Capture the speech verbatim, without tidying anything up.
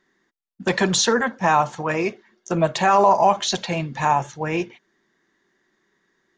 The concerted pathway, the metallo-oxetane pathway,